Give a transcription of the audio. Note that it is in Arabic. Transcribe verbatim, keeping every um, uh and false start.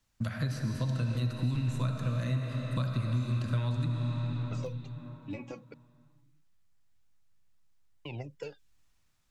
باحس بافضّل إن هي تكون في وقت روقان، في وقت هدوء، أنت فاهم قصدي؟ بالضبط، اللي أنت ب اللي أنت